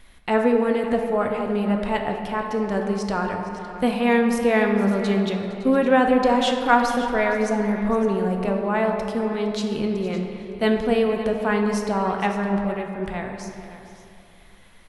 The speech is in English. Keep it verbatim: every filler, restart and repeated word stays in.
Everyone at the fort had made a pet of Captain Dudley's daughter, the harum-scarum little Ginger, who would rather dash across the prairies on her pony like a wild Comanche Indian than play with the finest doll ever imported from Paris.